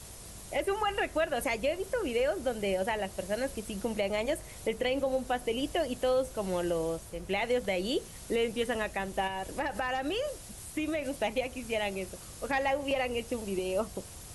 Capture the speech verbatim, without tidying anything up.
Es un buen recuerdo, o sea, yo he visto videos donde, o sea, las personas que sí cumplen años les traen como un pastelito y todos como los empleados de allí le empiezan a cantar. Pa- Para mí sí me gustaría que hicieran eso. Ojalá hubieran hecho un video.